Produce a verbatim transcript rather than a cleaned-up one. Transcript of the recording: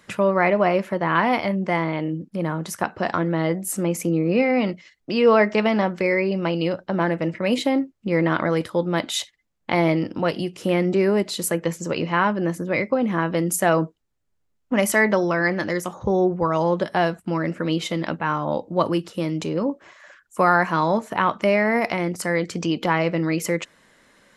control right away for that. And then, you know, just got put on meds my senior year. And you are given a very minute amount of information. You're not really told much. And what you can do, it's just like, this is what you have and this is what you're going to have. And so when I started to learn that there's a whole world of more information about what we can do for our health out there, and started to deep dive and research